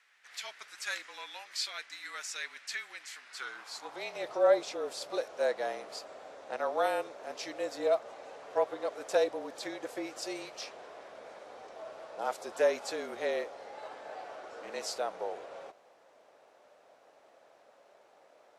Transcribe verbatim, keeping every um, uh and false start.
Top of the table alongside the U S A with two wins from two. Slovenia, Croatia have split their games, and Iran and Tunisia propping up the table with two defeats each after day two here in Istanbul.